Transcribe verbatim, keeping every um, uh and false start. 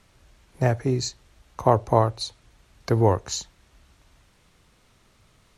Nappies, car parts, the works.